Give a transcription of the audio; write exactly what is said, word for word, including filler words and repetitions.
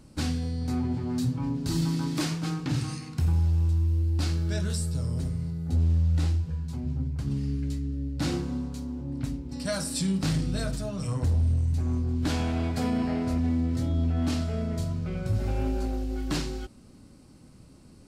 Better stone cast to be left alone.